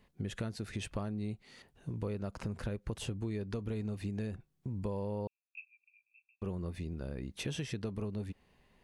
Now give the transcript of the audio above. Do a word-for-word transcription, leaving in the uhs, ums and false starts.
mieszkańców Hiszpanii, bo jednak ten kraj potrzebuje dobrej nowiny, bo dobrą nowinę i cieszy się dobrą nowiną.